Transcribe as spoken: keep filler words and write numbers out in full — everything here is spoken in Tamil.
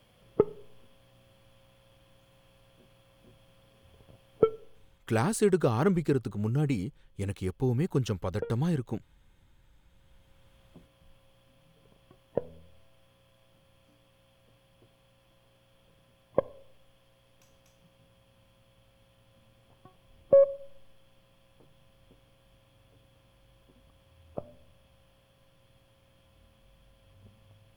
கிளாஸ் எடுக்க ஆரம்பிக்கிறதுக்கு முன்னாடி எனக்கு எப்பவுமே கொஞ்சம் பதட்டமா இருக்கும்.